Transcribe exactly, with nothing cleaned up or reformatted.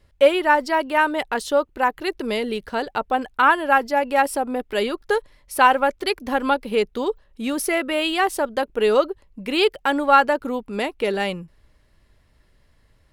एहि राजाज्ञामे अशोक प्राकृतमे लिखल अपन आन राजाज्ञासबमे प्रयुक्त सार्वत्रिक धर्मक हेतु यूसेबेइया शब्दक प्रयोग ग्रीक अनुवादक रूपमे कयलनि।